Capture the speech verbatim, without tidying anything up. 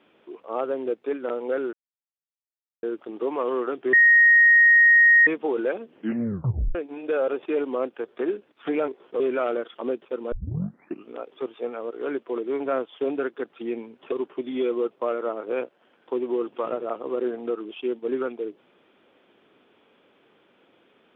ஆதங்கத்தில் நாங்கள் இருக்கின்றோம். அவருடன் இதே போல இந்த அரசியல் மாற்றத்தில் ஸ்ரீலங்கா தொழிலாளர் அமைச்சர் சுரேசன் அவர்கள் இப்பொழுது சுதந்திர கட்சியின் ஒரு புதிய வேட்பாளராக பொது வேட்பாளராக வருகின்ற ஒரு விஷயம் வெளிவந்தது.